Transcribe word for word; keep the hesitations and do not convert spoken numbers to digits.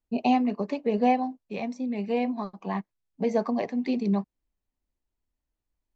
Như em thì có thích về game không? Thì em xin về game, hoặc là bây giờ công nghệ thông tin thì nó